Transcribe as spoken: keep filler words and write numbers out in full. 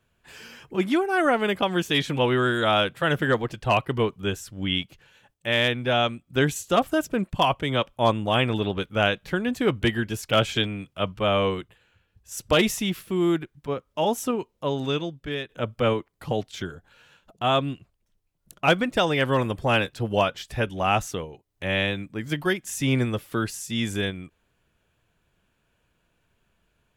Well, you and I were having a conversation while we were uh, trying to figure out what to talk about this week. And um, there's stuff that's been popping up online a little bit that turned into a bigger discussion about spicy food, but also a little bit about culture. Um, I've been telling everyone on the planet to watch Ted Lasso. And like, there's a great scene in the first season